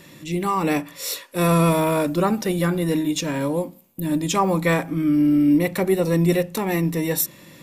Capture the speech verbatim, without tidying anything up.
Ginale, eh, durante gli anni del liceo, eh, diciamo che mm, mi è capitato indirettamente di essere